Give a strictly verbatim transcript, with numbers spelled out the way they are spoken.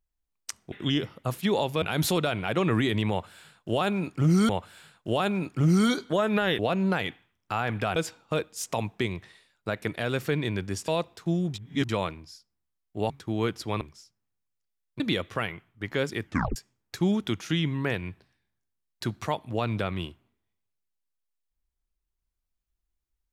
We a few of them. I'm so done. I don't want to read anymore. One, one, one night, one night. I'm done. I just heard stomping like an elephant in the distance. Saw two Johns walk towards one. It'd be a prank because it took two to three men to prop one dummy.